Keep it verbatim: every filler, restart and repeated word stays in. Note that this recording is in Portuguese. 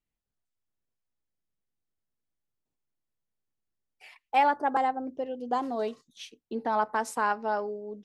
Ela trabalhava no período da noite, então ela passava o